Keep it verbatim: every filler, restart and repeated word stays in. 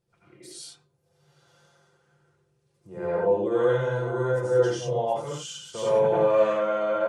Peace. Yeah, well, we're, we're a very small office, so uh,